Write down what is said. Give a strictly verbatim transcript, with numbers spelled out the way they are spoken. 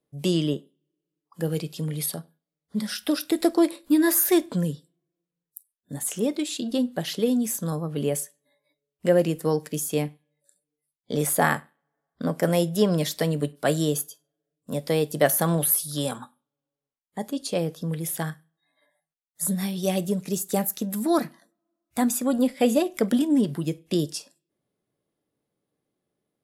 били, говорит ему лиса. Да что ж ты такой ненасытный? На следующий день пошли они снова в лес. Говорит волк лисе. Лиса, ну-ка найди мне что-нибудь поесть, не то я тебя саму съем. Отвечает ему лиса. Знаю я один крестьянский двор, там сегодня хозяйка блины будет печь.